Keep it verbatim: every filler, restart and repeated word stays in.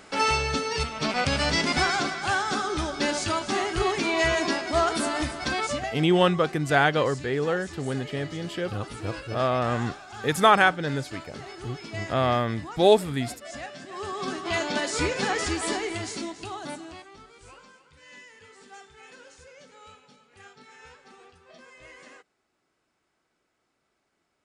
Anyone but Gonzaga or Baylor to win the championship. Yep, yep, yep. Um, it's not happening this weekend. Mm-hmm. Um, both of these.